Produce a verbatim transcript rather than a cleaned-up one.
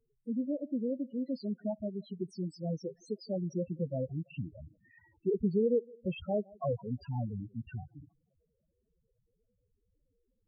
In dieser Episode geht es um körperliche bzw. sexualisierte Gewalt an Kindern. Die Episode beschreibt auch in Teilen die Taten.